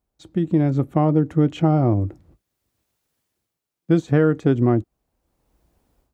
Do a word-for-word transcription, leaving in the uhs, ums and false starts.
speaking as a father to a child. This heritage, my